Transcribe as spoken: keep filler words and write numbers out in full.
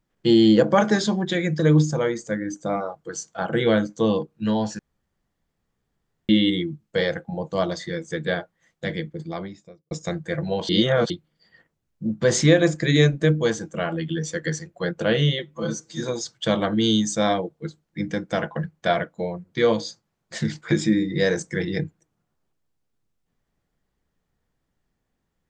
Y aparte de eso, mucha gente le gusta la vista que está pues arriba del todo. No sé si ver como todas las ciudades de allá, ya que pues la vista es bastante hermosa. Y así, pues si eres creyente, puedes entrar a la iglesia que se encuentra ahí, pues quizás escuchar la misa o pues intentar conectar con Dios, pues si eres creyente.